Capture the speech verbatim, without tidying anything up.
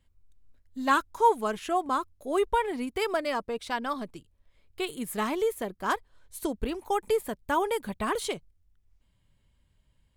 લાખો વર્ષોમાં કોઈ પણ રીતે મને અપેક્ષા નહોતી કે ઇઝરાયેલી સરકાર સુપ્રીમ કોર્ટની સત્તાઓને ઘટાડશે.